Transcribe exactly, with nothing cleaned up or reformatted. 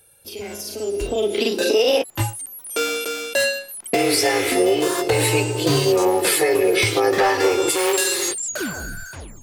Situation compliquée. Nous avons effectivement fait le choix d'arrêter.